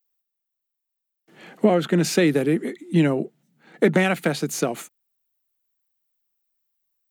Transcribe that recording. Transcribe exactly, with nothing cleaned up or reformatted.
Well, I was going to say that, it, you know, it manifests itself